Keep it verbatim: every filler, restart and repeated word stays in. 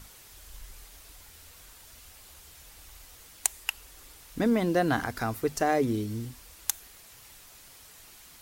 Memenda na akamfo taa yɛ yi.